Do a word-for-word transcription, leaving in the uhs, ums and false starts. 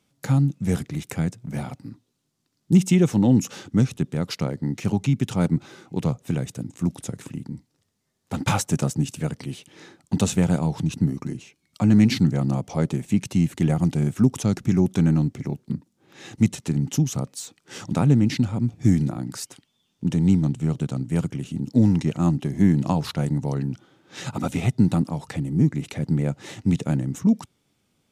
kann Wirklichkeit werden. Nicht jeder von uns möchte Bergsteigen, Chirurgie betreiben oder vielleicht ein Flugzeug fliegen. Dann passte das nicht wirklich und das wäre auch nicht möglich. Alle Menschen wären ab heute fiktiv gelernte Flugzeugpilotinnen und Piloten. Mit dem Zusatz, und alle Menschen haben Höhenangst. Denn niemand würde dann wirklich in ungeahnte Höhen aufsteigen wollen. Aber wir hätten dann auch keine Möglichkeit mehr, mit einem Flugzeug